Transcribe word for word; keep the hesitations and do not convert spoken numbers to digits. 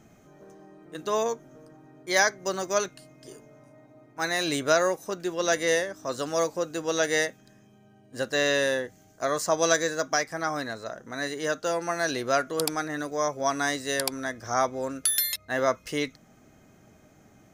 কিন্তু ইয়াক বন্ধুসকল মানে লিভাৰৰ ঔষধ দিব লাগে, হজমৰ ঔষধ দিব লাগে, যাতে আৰু চাব লাগে যাতে পায়খানা হৈ নাযায়। মানে ইহঁতৰ মানে লিভাৰটো ইমান সেনেকুৱা হোৱা নাই যে মানে ঘাঁ বন নাইবা ফিট